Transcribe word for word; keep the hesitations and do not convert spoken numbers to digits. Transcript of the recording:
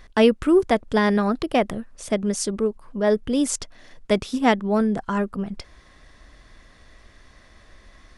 "I approve that plan altogether," said Mister Brooke, well pleased that he had won the argument.